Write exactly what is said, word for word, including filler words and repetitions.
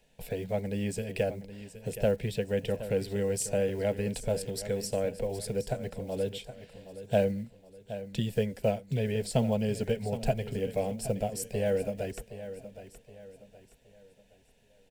I'm going to use it again. As therapeutic radiographers, we always say we have the interpersonal skill side, but also the technical knowledge. Um, do you think that maybe if someone is a bit more technically advanced, then that's the area that they